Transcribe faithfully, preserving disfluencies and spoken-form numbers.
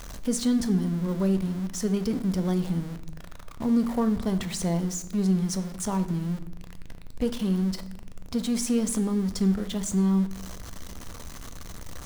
His gentlemen were waiting, so they didn't delay him. Only Cornplanter says, using his old side name, "Big Hand, did you see us among the timber just now?"